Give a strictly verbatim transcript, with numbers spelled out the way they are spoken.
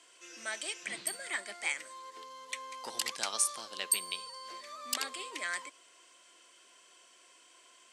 මගේ ප්‍රථම රංගපෑම කොහොමද අවස්ථාව ලැබෙන්නේ? මගේ ඥාති